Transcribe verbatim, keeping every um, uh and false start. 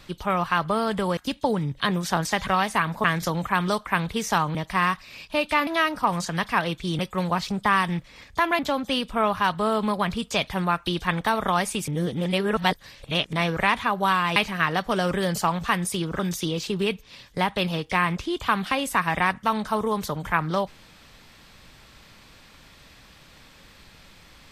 Pearl Harbor โดยญี่ปุ่นอนุสรณ์สถานหนึ่งร้อยสามคนสงครามโลกครั้งที่สองนะคะเหตุการณ์งานของสำนักข่าว เอ พี ในกรุงวอชิงตันตามแรงโจมตี Pearl Harbor เมื่อวันที่เจ็ดธันวาคมปีหนึ่งพันเก้าร้อยสี่สิบในวิโรบัตในรัฐฮาวายทหารและพลเรือน สองพันสี่ร้อย คนเสียชีวิตและเป็นเหตุการณ์ที่ทำให้สหรัฐต้องเข้าร่วมสงครามโลก